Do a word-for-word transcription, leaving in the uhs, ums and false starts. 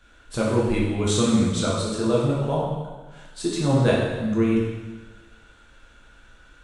Several people were sunning themselves at eleven o'clock, sitting on deck and breathing.